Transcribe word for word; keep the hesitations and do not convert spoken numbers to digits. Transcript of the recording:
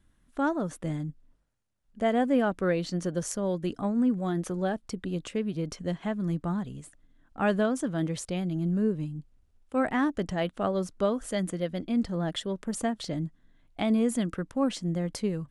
Follows, then, that of the operations of the soul the only ones left to be attributed to the heavenly bodies are those of understanding and moving, for appetite follows both sensitive and intellectual perception, and is in proportion thereto,